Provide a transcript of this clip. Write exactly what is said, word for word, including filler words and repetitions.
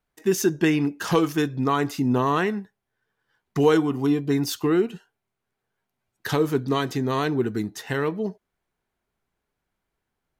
If this had been COVID ninety-nine, boy, would we have been screwed. COVID ninety-nine would have been terrible.